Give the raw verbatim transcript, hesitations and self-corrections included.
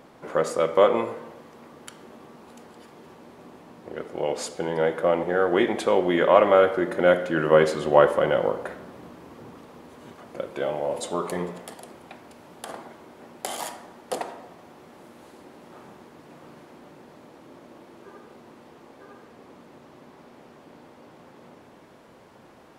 Press that button. You got the little spinning icon here. Wait until we automatically connect to your device's Wi-Fi network. Put that down while it's working.